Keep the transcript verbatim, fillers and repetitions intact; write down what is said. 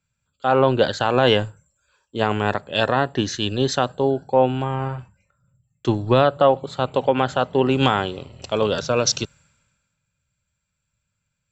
kalau nggak salah ya, yang merek Era di sini satu koma dua atau satu koma satu lima ya, kalau nggak salah segitu.